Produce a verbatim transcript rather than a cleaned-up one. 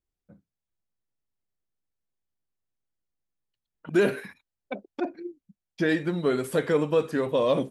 De şeydim böyle sakalı batıyor falan.